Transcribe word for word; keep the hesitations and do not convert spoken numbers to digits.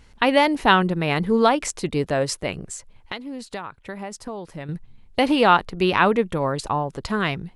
I then found a man who likes to do those things, and whose doctor has told him that he ought to be out of doors all the time.